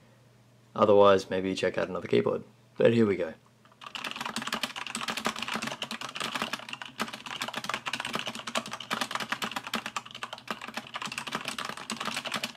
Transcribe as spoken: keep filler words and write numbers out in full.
Otherwise, maybe check out another keyboard. But here we go.